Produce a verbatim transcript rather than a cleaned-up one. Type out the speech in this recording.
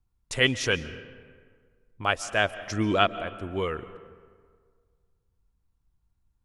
Tension. My staff drew up at the word.